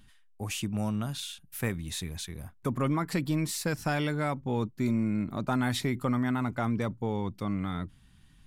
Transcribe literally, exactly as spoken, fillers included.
ο χειμώνας φεύγει σιγά σιγά. Το πρόβλημα ξεκίνησε, θα έλεγα, από την... όταν άρχισε η οικονομία να ανακάμπτει από τον